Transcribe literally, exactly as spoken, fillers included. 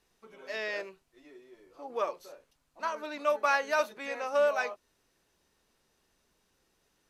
And who else? Not really nobody else be in the hood like